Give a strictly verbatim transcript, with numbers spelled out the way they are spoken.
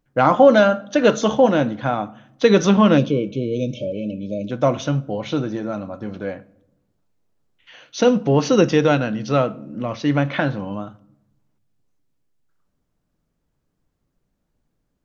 然后呢，这个之后呢，你看啊，这个之后呢，就就有点讨厌了，你知道，就到了升博士的阶段了嘛，对不对？升博士的阶段呢，你知道老师一般看什么吗？